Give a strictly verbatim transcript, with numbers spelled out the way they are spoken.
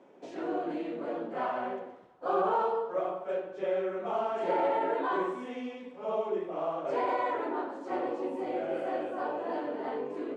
Surely will die. Oh, Prophet Jeremiah, Jeremiah, receive Holy Father. Jeremiah,